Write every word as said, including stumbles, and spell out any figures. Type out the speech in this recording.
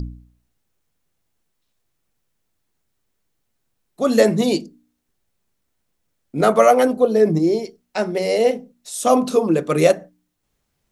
kullen hi nabarangan kullen hi ame som thum le pariat